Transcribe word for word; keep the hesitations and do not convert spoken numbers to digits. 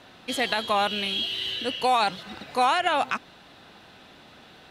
সেটা কর নেই, কর কর